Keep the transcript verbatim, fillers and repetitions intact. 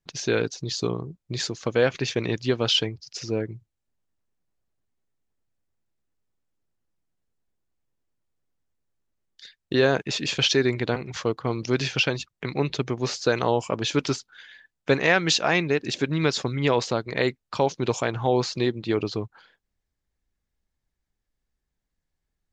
Das ist ja jetzt nicht so, nicht so verwerflich, wenn er dir was schenkt, sozusagen. Ja, ich, ich verstehe den Gedanken vollkommen. Würde ich wahrscheinlich im Unterbewusstsein auch, aber ich würde es, wenn er mich einlädt, ich würde niemals von mir aus sagen, ey, kauf mir doch ein Haus neben dir oder so.